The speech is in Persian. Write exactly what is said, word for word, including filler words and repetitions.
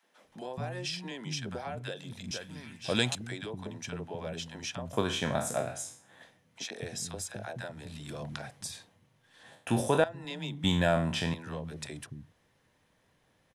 باورش نمیشه به هر دلیلی. حالا اینکه پیدا کنیم چرا باورش نمیشم خودش یه مسئله است. میشه احساس عدم لیاقت. تو خودم نمیبینم چنین رابطه‌ای تو